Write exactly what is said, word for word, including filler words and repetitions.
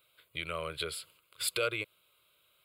you know, and just study.